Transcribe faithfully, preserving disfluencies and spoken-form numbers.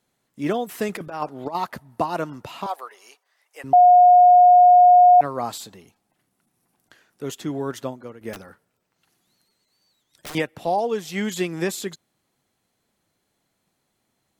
You don't think about rock bottom poverty in generosity. Those two words don't go together. Yet Paul is using this example